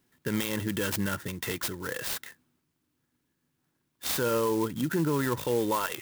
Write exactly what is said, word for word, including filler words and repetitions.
the man who does nothing takes a risk. So you can go your whole life